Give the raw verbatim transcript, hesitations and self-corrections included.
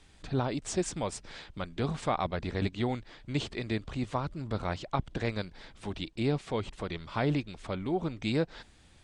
Laizismus. Man dürfe aber die Religion nicht in den privaten Bereich abdrängen, wo die Ehrfurcht vor dem Heiligen verloren gehe,